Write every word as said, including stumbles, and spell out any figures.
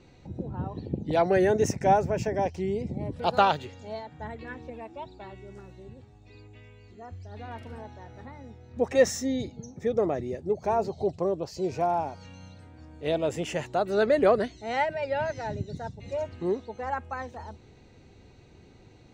Curral. E amanhã, nesse caso, vai chegar aqui é, à tarde? É, à tarde, nós vamos chegar aqui à tarde, mas ele já tá, olha lá como ela tá, tá vendo? Porque se, viu, Dona Maria, no caso, comprando assim já elas enxertadas é melhor, né? É melhor, Galiga, sabe por quê? Hum? Porque ela faz...